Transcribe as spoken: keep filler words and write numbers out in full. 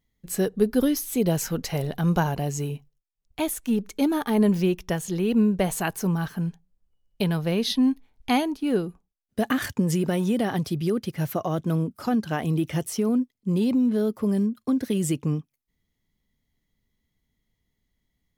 begrüßt sie das Hotel am Badersee. Es gibt immer einen Weg, das Leben besser zu machen. Innovation and you. Beachten Sie bei jeder Antibiotikaverordnung Kontraindikation, Nebenwirkungen und Risiken.